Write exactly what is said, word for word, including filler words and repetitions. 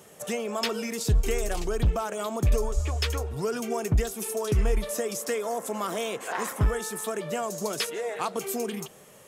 Game, I'ma lead this shit dead. I'm ready about it, I'ma do it. Really want it, that's before it meditate. Stay off of my head. Inspiration for the young ones. Opportunity.